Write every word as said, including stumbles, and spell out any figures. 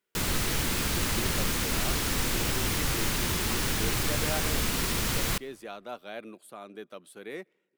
زیادہ غیر نقصان دہ تبصرے